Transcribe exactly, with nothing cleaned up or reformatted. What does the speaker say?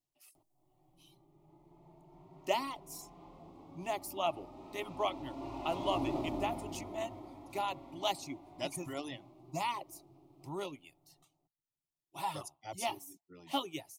That's next level. David Bruckner, I love it. If that's what you meant, God bless you. That's brilliant. That's brilliant. Wow. That's absolutely yes. brilliant. Hell yes.